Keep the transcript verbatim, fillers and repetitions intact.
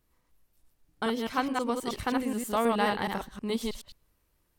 Und ich kann sowas, ich kann diese Storyline einfach nicht